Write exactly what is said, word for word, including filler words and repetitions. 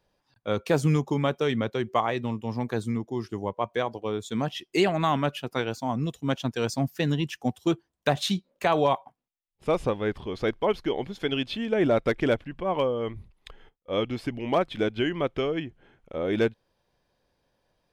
Euh, Kazunoko Matoi, Matoi pareil dans le donjon, Kazunoko je ne le vois pas perdre euh, ce match. Et on a un match intéressant, un autre match intéressant, Fenrich contre Tachikawa. Ça, ça va être, ça va être pas mal parce qu'en plus Fenrichi, là, il a attaqué la plupart euh, euh, de ses bons matchs. Il a déjà eu Matoi, euh, il a